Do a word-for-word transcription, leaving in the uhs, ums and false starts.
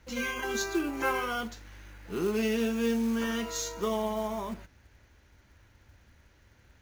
Used to not living next door.